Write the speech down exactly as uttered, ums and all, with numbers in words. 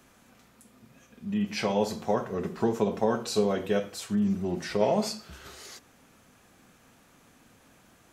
the jaws apart, or the profile apart, so I get three individual jaws.